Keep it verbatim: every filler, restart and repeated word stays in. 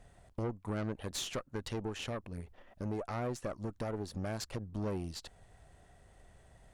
Old Grammet had struck the table sharply, and the eyes that looked out of his mask had blazed.